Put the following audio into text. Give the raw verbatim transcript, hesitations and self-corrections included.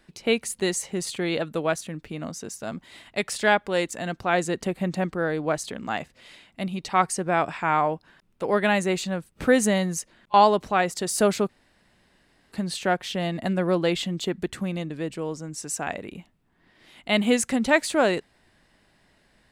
takes this history of the Western penal system, extrapolates and applies it to contemporary Western life. And he talks about how the organization of prisons all applies to social construction and the relationship between individuals and society. And his contextual